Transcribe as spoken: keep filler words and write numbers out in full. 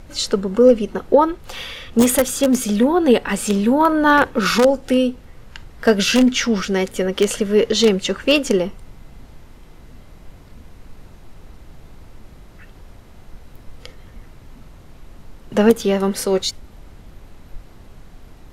чтобы было видно. Он не совсем зеленый, а зелено-желтый, как жемчужный оттенок, если вы жемчуг видели. Давайте я вам сводч